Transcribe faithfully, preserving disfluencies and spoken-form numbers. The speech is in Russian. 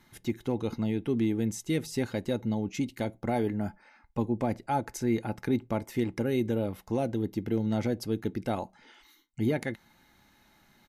в ТикТоках, на Ютубе и в Инсте все хотят научить, как правильно покупать акции, открыть портфель трейдера, вкладывать и приумножать свой капитал. Я как